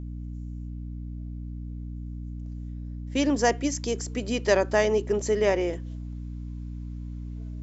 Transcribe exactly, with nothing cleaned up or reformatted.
фильм записки экспедитора тайной канцелярии